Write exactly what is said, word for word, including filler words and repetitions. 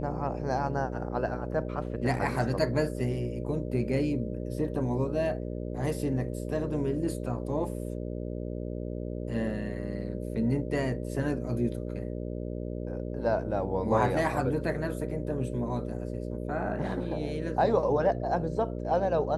احنا احنا احنا على اعتاب حافة لا الحديث حضرتك طبعا. بس كنت جايب سيرة الموضوع ده بحيث انك تستخدم الاستعطاف آه، في ان انت تساند قضيتك يعني. لا لا والله يا وهتلاقي حضرتك حضرتك نفسك انت مش مقاطع اساسا فيعني ايه لازم. ايوه ولا بالظبط. انا لو